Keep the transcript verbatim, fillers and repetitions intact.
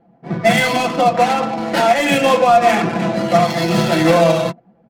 Em nosso voto a Ele louvaremos. Salve o Senhor.